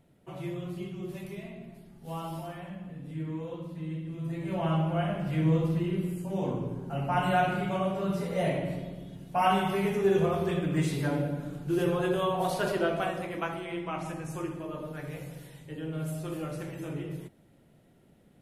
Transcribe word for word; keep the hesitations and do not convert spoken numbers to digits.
Zero three two থেকে one point zero three two থেকে one point zero three four আর পানির আপেক্ষিক ঘনত্ব হচ্ছে এক। পানির থেকে দুধের ঘনত্ব একটু বেশি, কারণ দুধের মধ্যে তো অষ্টাশি ভাগ পানি থেকে বাকি পার্সেন্টেজ সলিড পদার্থ থাকে, এই জন্য সলিড আর সেমি সলিড।